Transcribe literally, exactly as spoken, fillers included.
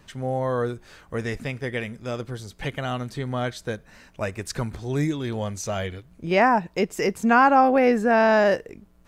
more, or or they think they're getting the other person's picking on them too much, that like it's completely one-sided. Yeah, it's it's not always uh